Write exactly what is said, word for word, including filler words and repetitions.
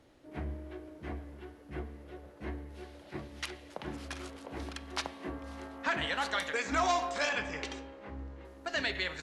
Henry, you're not going to... There's no alternative! But they may be able to